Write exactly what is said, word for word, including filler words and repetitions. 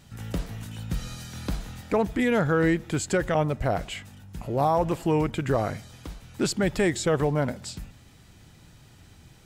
Don't be in a hurry to stick on the patch. Allow the fluid to dry. This may take several minutes.